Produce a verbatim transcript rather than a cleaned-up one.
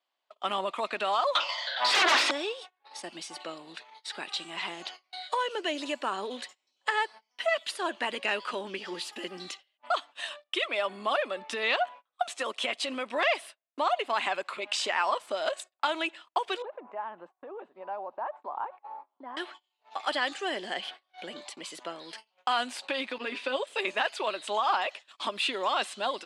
And I'm a crocodile. See, said Missus Bold, scratching her head. I'm Amelia Bold. Uh, perhaps I'd better go call me husband. Oh, give me a moment, dear. I'm still catching my breath. Mind if I have a quick shower first? Only I've been living down in the sewers and you know what that's like. No, I don't really, blinked Missus Bold. Unspeakably filthy, that's what it's like. I'm sure I smelled